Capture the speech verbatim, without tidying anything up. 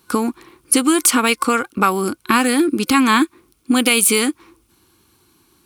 खौ जोबोद साबायखर बावो आरो बिथाङा मोदाइजो